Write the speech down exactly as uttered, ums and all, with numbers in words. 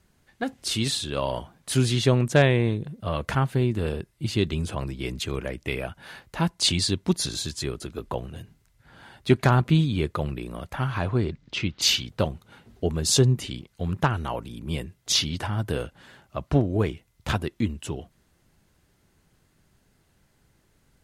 那其实哦，朱基兄在呃咖啡的一些临床的研究来对啊，它其实不只是只有这个功能，就咖啡也功能哦，它还会去启动我们身体、我们大脑里面其他的呃部位它的运作。